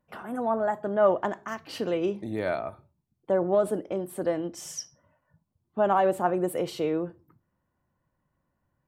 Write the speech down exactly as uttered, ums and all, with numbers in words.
kind of want to let them know. And actually, yeah, there was an incident when I was having this issue